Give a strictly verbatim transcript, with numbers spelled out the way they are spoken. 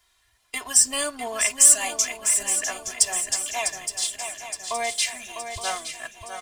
It was no more exciting than an overturned carriage or a tree blown